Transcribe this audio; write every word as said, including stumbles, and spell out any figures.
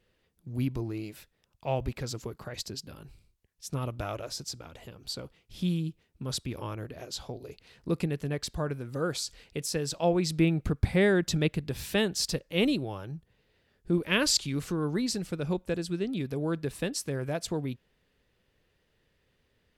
we believe, all because of what Christ has done. It's not about us, it's about him. So he must be honored as holy. Looking at the next part of the verse, it says, always being prepared to make a defense to anyone who asks you for a reason for the hope that is within you. The word defense there, that's where we